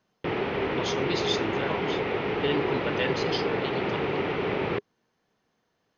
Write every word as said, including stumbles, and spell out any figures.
Els servicis centrals tenen competència sobre tot el territori.